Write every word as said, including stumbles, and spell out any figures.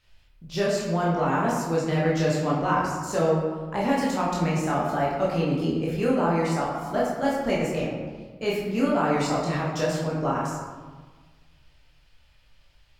just one glass was never just one glass. So I've had to talk to myself like, okay, Nikki, if you allow yourself, let's let's play this game. If you allow yourself to have just one glass,